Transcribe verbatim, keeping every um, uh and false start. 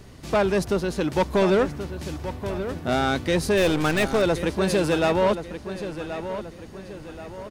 El de estos es el vocoder, uh, que es el manejo de las frecuencias de la voz.